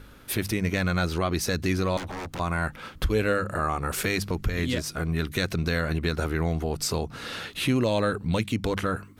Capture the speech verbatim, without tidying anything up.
fifteen again, and as Robbie said, these will all go up on our Twitter or on our Facebook pages, yeah. and you'll get them there and you'll be able to have your own votes. So Hugh Lawler, Mikey Butler,